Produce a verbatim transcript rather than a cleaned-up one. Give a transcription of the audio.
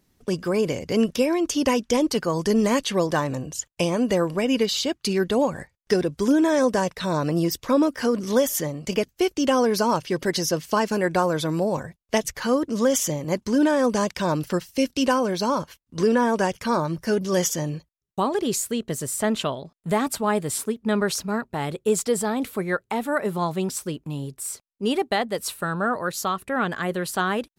graded and guaranteed identical to natural diamonds, and they're ready to ship to your door. Go to Blue Nile dot com and use promo code LISTEN to get fifty dollars off your purchase of five hundred dollars or more. That's code LISTEN at Blue Nile dot com for fifty dollars off. Blue Nile dot com, code LISTEN. Quality sleep is essential. That's why the Sleep Number Smart Bed is designed for your ever-evolving sleep needs. Need a bed that's firmer or softer on either side?